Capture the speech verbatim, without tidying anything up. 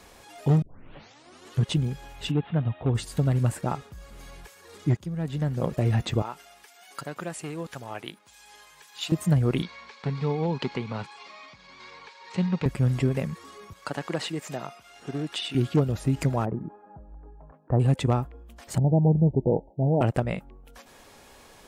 お後に重綱の皇室となりますが、雪村次男のだいはちは唐倉西王と回り、重綱より分領を受けています。せんろっぴゃくよんじゅうねん、片倉重綱、古内重清の推挙もあり、だいはちは真田森信と名を改め、